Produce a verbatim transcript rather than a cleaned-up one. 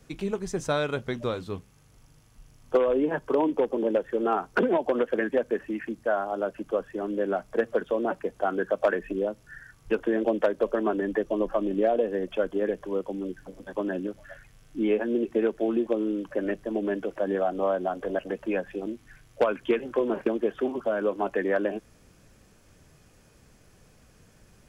¿Y qué es lo que se sabe respecto a eso? Todavía es pronto con relación a, o con referencia específica a la situación de las tres personas que están desaparecidas. Yo estoy en contacto permanente con los familiares, de hecho ayer estuve comunicándome con ellos, y es el Ministerio Público el que en este momento está llevando adelante la investigación. Cualquier información que surja de los materiales